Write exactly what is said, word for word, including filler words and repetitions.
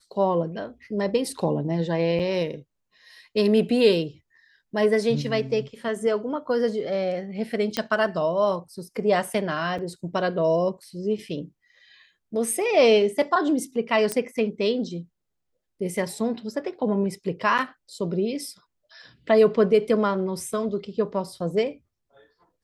escola, da- não é bem escola, né? Já é M B A. Mas a gente vai ter Hum, que fazer alguma coisa de- é, referente a paradoxos, criar cenários com paradoxos, enfim. Você, você pode me explicar? Eu sei que você entende desse assunto. Você tem como me explicar sobre isso? Para eu poder ter uma noção do que que eu posso fazer?